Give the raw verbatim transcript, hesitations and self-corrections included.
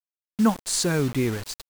Not so, dearest.